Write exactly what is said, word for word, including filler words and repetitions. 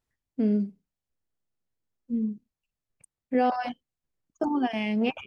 Ừ. Ừ. Rồi, chung là nghe